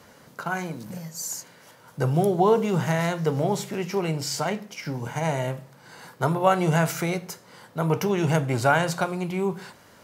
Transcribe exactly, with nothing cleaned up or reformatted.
kind. Yes. The more word you have, the more spiritual insight you have. Number one, you have faith. Number two, you have desires coming into you.